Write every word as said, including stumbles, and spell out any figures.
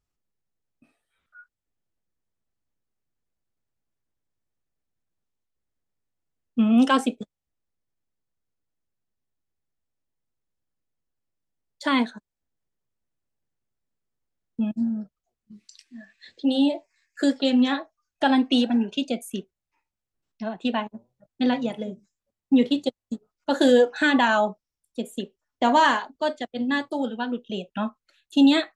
อืมเก้าสิบใช่ค่ะอืมทีนี้คือเกมเนี้ยการันตีมันอยู่ที่เจ็ดสิบเดี๋ยวอธิบายไม่ละเอียดเลยอยู่ที่เจ็ดสิบก็คือห้าดาวเจ็ดสิบแต่ว่าก็จะเป็นหน้าตู้หรือว่าหลุดเรทเนาะทีเนี้ย